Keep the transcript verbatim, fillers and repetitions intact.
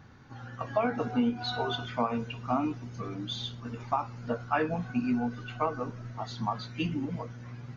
A part of me is also trying to come to terms with the fact that I won't be able to travel as much anymore.